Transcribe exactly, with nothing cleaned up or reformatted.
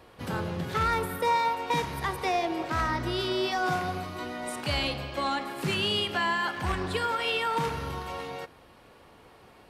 Heiße Hits aus dem Radio, Skateboard, Fieber und Jojo.